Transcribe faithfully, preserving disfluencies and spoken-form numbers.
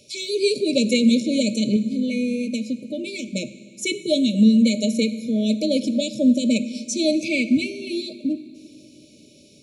เท่าที่คุยกับเจมส์คืออยากจัดริมทะเลแต่คือก็ไม่อยากแบบสิ้นเปลืองอ่ะมึงอยากจะเซฟคอสก็เลยคิดว่าคงจะแบบเชิญแขกไม่เยอะ